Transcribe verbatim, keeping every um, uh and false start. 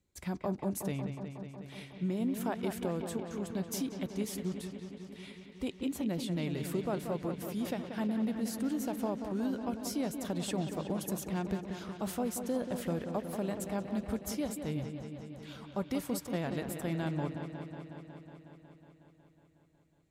Kamp om onsdagen. Men fra efteråret to tusind og ti er det slut. Det internationale fodboldforbund FIFA har nemlig besluttet sig for at bryde årtiers tradition for onsdagskampe og for i stedet at fløjte op for landskampene på tirsdage. Og det frustrerer landstræneren Morten